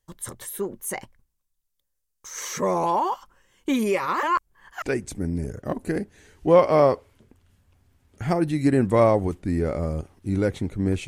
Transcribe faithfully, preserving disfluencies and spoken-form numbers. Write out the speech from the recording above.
Od suce. Що? Я? Statesman there. Okay. Well, uh, how did you get involved with the uh, election commission?